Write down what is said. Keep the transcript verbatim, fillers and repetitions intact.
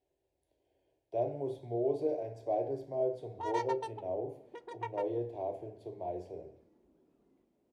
Dann muss Mose ein zweites Mal zum Horeb hinauf, um neue Tafeln zu meißeln.